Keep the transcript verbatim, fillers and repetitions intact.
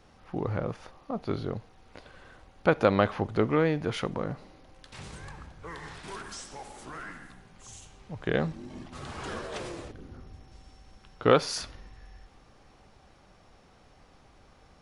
Full health. Hát ez jó. Petem meg fog döglölni, de se baj. Oké. Okay. Kösz.